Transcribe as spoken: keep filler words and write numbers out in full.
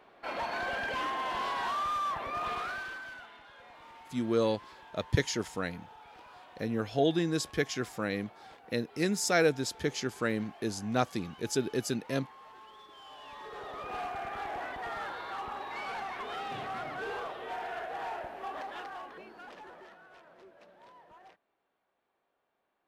if you will, a picture frame. And you're holding this picture frame, and inside of this picture frame is nothing. It's a, it's an empty.